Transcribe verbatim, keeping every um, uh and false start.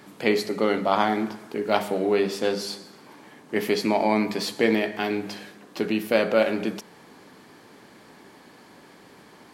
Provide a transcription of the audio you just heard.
paste going behind. The gaffer always says, if it's not on, to spin it, and to be fair, Burton did